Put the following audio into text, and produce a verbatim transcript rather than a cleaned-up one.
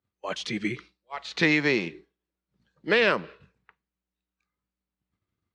Watch T V. Watch T V. Ma'am,